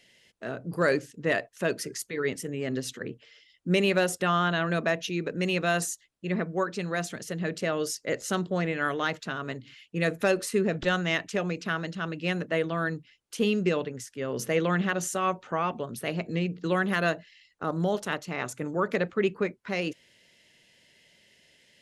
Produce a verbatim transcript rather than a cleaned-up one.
uh, growth that folks experience in the industry. Many of us, Don, I don't know about you, but many of us, you know, have worked in restaurants and hotels at some point in our lifetime. And, you know, folks who have done that tell me time and time again that they learn team building skills. They learn how to solve problems. They ha- need to learn how to uh, multitask and work at a pretty quick pace.